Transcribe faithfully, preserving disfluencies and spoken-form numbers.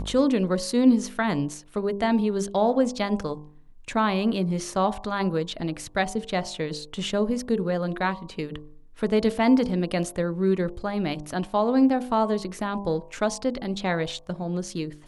Children were soon his friends, for with them he was always gentle, trying in his soft language and expressive gestures to show his goodwill and gratitude, for they defended him against their ruder playmates and, following their father's example, trusted and cherished the homeless youth.